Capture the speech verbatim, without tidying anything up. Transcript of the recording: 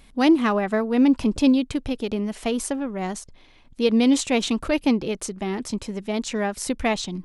When, however, women continued to picket in the face of arrest, the administration quickened its advance into the venture of suppression.